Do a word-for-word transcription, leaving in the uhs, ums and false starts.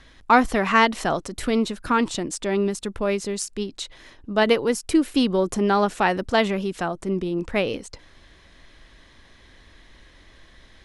Arthur had felt a twinge of conscience during Mister Poyser's speech, but it was too feeble to nullify the pleasure he felt in being praised.